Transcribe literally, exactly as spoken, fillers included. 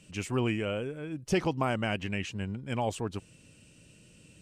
Just really uh, tickled my imagination in, in all sorts of